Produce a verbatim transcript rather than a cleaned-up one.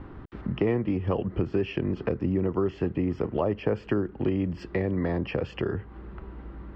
Gandy held positions at the universities of Leicester, Leeds and Manchester.